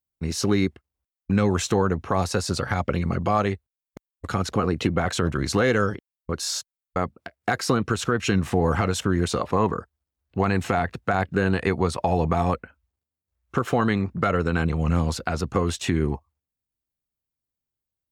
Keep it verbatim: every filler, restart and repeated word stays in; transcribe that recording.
any sleep, no restorative processes are happening in my body. Consequently, two back surgeries later, it's an excellent prescription for how to screw yourself over. When in fact, back then it was all about performing better than anyone else, as opposed to